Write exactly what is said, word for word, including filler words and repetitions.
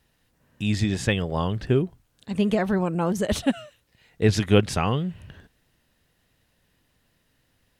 easy to sing along to. I think everyone knows it. It's a good song.